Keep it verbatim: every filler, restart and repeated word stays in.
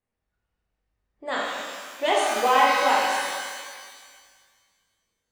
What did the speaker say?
Now, press Y twice.